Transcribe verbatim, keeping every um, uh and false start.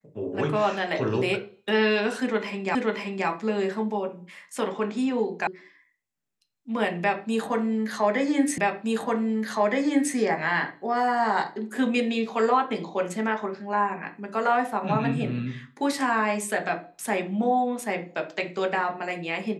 โอ้โฮแล้วก็นั่นแหละเละ เออ ก็คือโดนแทงยับ คือโดนแทงยับเลยข้างบน ส่วนคนที่อยู่ กับ เหมือนแบบมีคนเขาได้ยิน ส แบบมีคนเขาได้ยินเสียงอะว่า อ คือมันมีคนรอด หนึ่ง คนใช่ไหม คนข้างล่างอะ มันก็เล่าให้ฟังว่า อือฮมันเห็นึ ๆ ผู้ชายใส่แบบใส่โม่ง ใส่แบบแต่งตัวดำ อะไรอย่างเงี้ย เห็น